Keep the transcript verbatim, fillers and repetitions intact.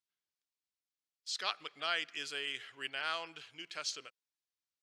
Scot McKnight is a renowned New Testament